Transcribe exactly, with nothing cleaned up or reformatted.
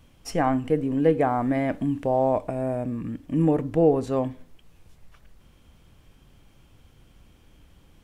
sia anche di un legame un po' ehm, morboso.